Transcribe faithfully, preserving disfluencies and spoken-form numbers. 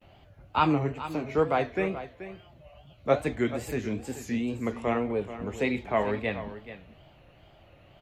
I'm not one hundred percent sure, but I think that's a good decision to see McLaren with Mercedes power again.